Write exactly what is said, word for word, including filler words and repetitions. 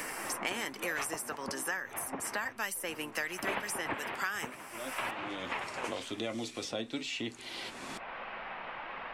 and irresistible desserts. Start by saving thirty-three percent with Prime. Vreau să dea mult pe site-uri și